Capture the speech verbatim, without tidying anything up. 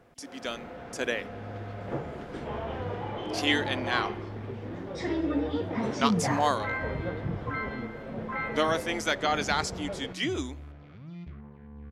to be done today, here and now, not tomorrow. There are things that God is asking you to do